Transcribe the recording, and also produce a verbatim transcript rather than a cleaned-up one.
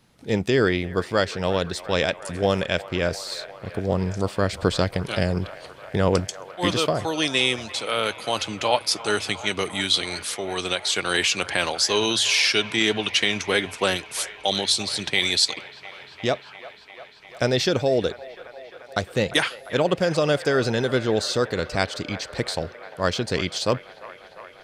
in theory, refresh an OLED display at one F P S, like one refresh per second, yeah. and you know, it would or be just fine. Or the poorly named uh, quantum dots that they're thinking about using for the next generation of panels. Those should be able to change wavelength almost instantaneously. Yep. And they should hold it, I think. Yeah. It all depends on if there is an individual circuit attached to each pixel, or I should say each sub